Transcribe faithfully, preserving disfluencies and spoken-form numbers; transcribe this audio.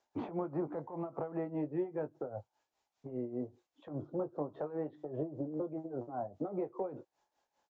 почему, в каком направлении двигаться и в чем смысл человеческой жизни, многие не знают. Многие ходят